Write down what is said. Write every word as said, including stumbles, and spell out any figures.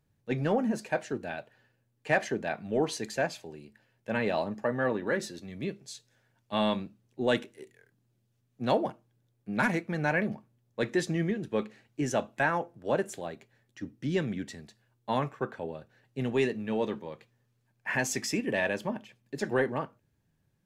Like, no one has captured that, captured that more successfully than Aiel, and primarily Race's New Mutants. Um, like, no one. Not Hickman, not anyone. Like, this New Mutants book is about what it's like to be a mutant on Krakoa in a way that no other book has succeeded at as much. It's a great run.